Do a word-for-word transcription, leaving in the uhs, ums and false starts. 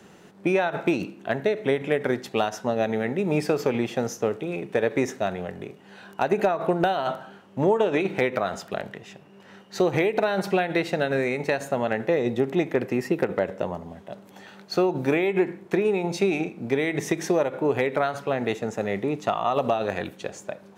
PRP అంటే platelet rich plasma కానివ్వండి, మీసో solutions తోటి థెరపీస్ కానివ్వండి. అది కాకుండా మూడోది hair transplantation. So hair transplantation అనేది ఏం చేస్తామనంటే జుట్లు ఇక్కడ తీసి ఇక్కడ పెడతామన్నమాట. సో గ్రేడ్ త్రీ నుంచి గ్రేడ్ సిక్స్ వరకు హెయిర్ ట్రాన్స్ప్లాంటేషన్స్ అనేటివి చాలా బాగా హెల్ప్ చేస్తాయి.